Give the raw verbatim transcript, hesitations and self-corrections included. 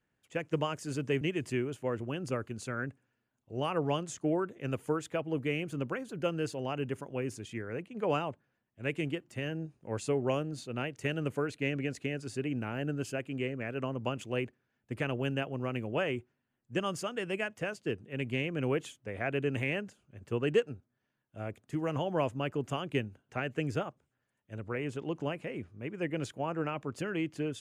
check the boxes that they've needed to as far as wins are concerned. A lot of runs scored in the first couple of games, and the Braves have done this a lot of different ways this year. They can go out and they can get ten or so runs a night, ten in the first game against Kansas City, nine in the second game, added on a bunch late to kind of win that one running away. Then on Sunday, they got tested in a game in which they had it in hand until they didn't. Uh, two-run homer off Michael Tonkin tied things up. And the Braves, it looked like, hey, maybe they're going to squander an opportunity to